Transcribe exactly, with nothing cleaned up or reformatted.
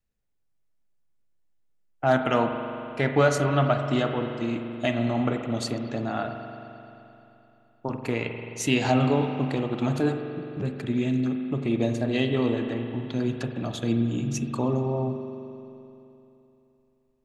A ver, pero ¿qué puede hacer una pastilla por ti en un hombre que no siente nada? Porque si es algo, porque lo que tú me estás des- describiendo, lo que yo pensaría yo desde mi punto de vista, que no soy ni psicólogo